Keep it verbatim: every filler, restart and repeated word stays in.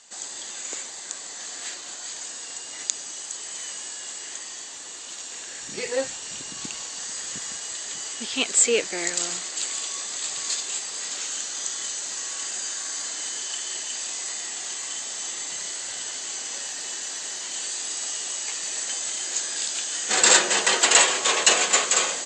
Getting there? I can't see it very well.